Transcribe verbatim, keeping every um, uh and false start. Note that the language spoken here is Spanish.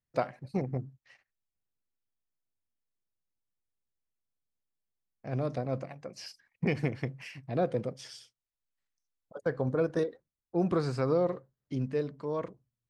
Так. Anota, anota, entonces. Anota, entonces. Vas a comprarte un procesador Intel Core